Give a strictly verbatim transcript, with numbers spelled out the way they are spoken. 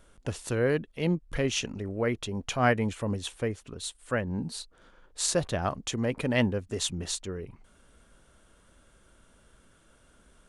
The third, impatiently waiting tidings from his faithless friends, set out to make an end of this mystery.